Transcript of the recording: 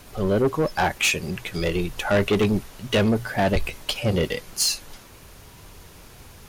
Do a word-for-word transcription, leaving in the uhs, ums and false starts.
Political Action Committee targeting Democratic candidates.